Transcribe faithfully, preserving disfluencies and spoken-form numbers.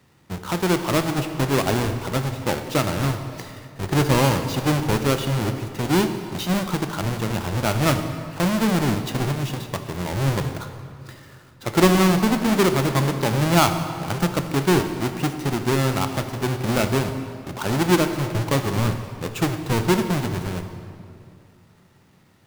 카드를 받아주고 싶어도 아예 받아줄 수가 없잖아요. 그래서 지금 거주하시는 오피스텔이 신용카드 가맹점이 아니라면 현금으로 이체를 해주실 수밖에 없는 겁니다. 자, 그러면 소득공제를 받을 방법도 없느냐? 안타깝게도 오피스텔이든 아파트든 빌라든 관리비 같은 공과금은 애초부터 소득공제 대상이